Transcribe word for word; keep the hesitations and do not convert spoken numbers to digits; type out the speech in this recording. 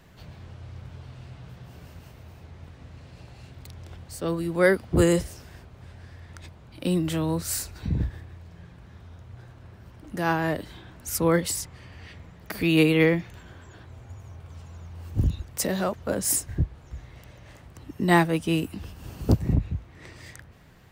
So we work with angels, God, Source, Creator, to help us navigate